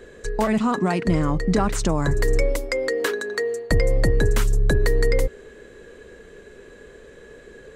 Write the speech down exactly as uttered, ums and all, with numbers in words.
or at hot right now dot store.